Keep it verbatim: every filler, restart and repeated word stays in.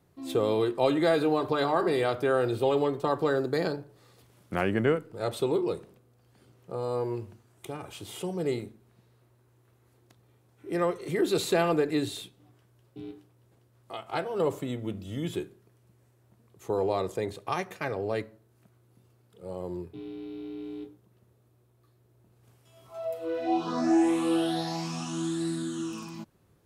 So all you guys that want to play harmony out there, and there's only one guitar player in the band. Now you can do it? Absolutely. Um, gosh, there's so many. You know, here's a sound that is, I don't know if you would use it for a lot of things. I kind of like, um,